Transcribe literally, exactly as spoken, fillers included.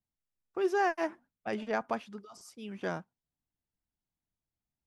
Pois é, mas já é a parte do docinho já.